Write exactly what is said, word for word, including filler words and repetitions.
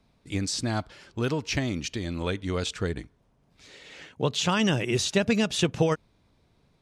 In Snap, little changed in late U S trading. Well, China is stepping up support.